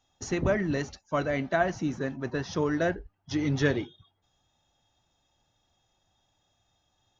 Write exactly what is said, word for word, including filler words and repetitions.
disabled list for the entire season with a shoulder injury.